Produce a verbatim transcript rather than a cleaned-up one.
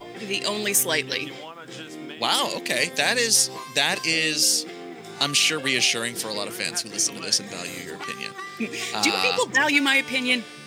The only slightly. Wow, okay. That is, that is, I'm sure, reassuring for a lot of fans who listen to this and value your opinion. Do uh, people value my opinion?